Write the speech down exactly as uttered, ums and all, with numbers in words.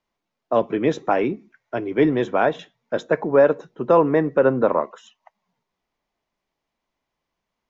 El primer espai, a nivell més baix, està cobert totalment per enderrocs.